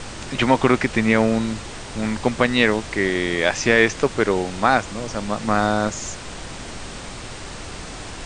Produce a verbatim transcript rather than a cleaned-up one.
yo me acuerdo que tenía un, un compañero que hacía esto, pero más, ¿no? O sea, ma- más,